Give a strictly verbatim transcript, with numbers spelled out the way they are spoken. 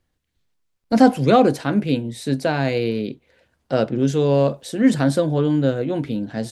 那它主要的产品是在呃，比如说是日常生活中的用品，还是